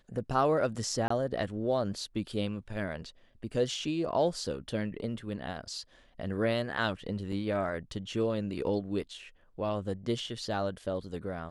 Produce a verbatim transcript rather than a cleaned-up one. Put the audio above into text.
The power of the salad at once became apparent, because she also turned into an ass, and ran out into the yard to join the old witch, while the dish of salad fell to the ground.